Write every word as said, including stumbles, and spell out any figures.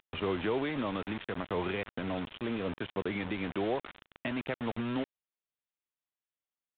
sowieso in. Dan het liefst zeg maar zo recht en dan slingeren tussen wat dingen, dingen door. En ik heb nog nooit